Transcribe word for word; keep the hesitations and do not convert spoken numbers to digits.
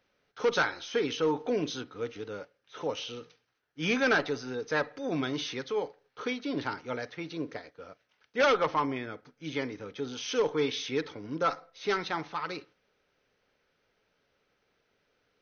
拓展税收共治格局的措施。一个呢，就是在部门协作推进上要来推进改革。第二个方面呢，意见里头就是社会协同的相向发力。